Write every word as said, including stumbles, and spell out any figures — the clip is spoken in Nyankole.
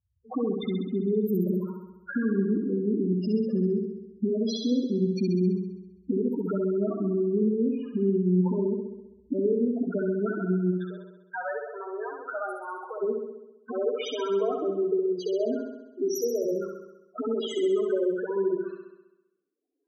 kwetwikiriza kandi ebi ebiteekano byashe ebitirimu ebirikugarura omubiri n'enkoro n'ebirikugarura omuntu abarikumanya nk'abanyankore abarikushangwa omu mberekera ezeera kw'amashuuma garuganda